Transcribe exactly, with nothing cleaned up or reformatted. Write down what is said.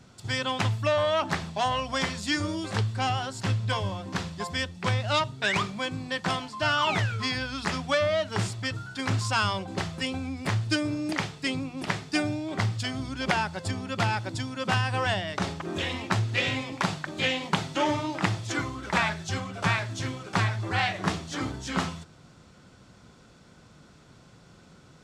Spit on the floor, always use the custard door. You spit way up and when it comes down, here's the way the spit tune sound. Ding, ding, ding, ding, to the back, to the back, to the back rag. Ding, ding, ding, dong, to the back, to the back, to the back rag. Choo, choo.